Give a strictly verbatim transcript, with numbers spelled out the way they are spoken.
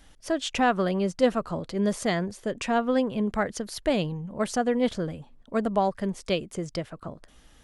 Such traveling is difficult in the sense that traveling in parts of Spain or southern Italy or the Balkan states is difficult.